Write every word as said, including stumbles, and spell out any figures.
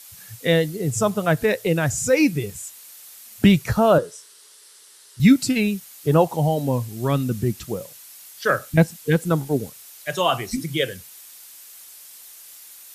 and, and something like that. And I say this because U T and Oklahoma run the Big twelve. Sure. That's that's number one. That's obvious. It's a given.